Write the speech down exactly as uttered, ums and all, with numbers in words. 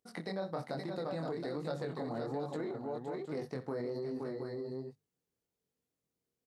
que tengas bastantito tiempo y te gusta hacer como el road trip, que este pues, pues